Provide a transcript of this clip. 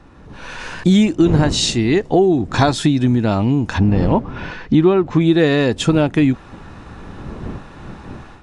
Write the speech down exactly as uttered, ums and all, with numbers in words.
이은하 씨, 오우, 가수 이름이랑 같네요. 일월 구일에 초등학교 육